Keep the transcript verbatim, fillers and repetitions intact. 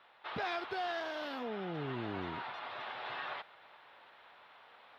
Perdeu!